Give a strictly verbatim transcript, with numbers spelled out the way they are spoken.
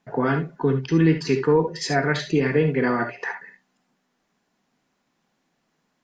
Gainerakoan, Kontuletxeko sarraskiaren grabaketak.